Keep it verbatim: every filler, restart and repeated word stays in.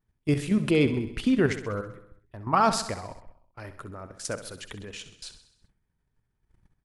If you gave me Petersburg and Moscow, I could not accept such conditions.